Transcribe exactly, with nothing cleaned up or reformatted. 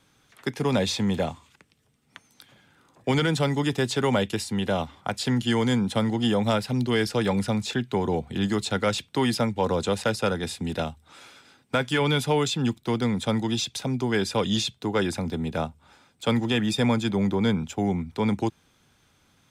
끝으로 날씨입니다. 오늘은 전국이 대체로 맑겠습니다. 아침 기온은 전국이 영하 삼 도에서 영상 칠 도로 일교차가 십 도 이상 벌어져 쌀쌀하겠습니다. 낮 기온은 서울 십육 도 등 전국이 십삼 도에서 이십 도가 예상됩니다. 전국의 미세먼지 농도는 좋음 또는 보통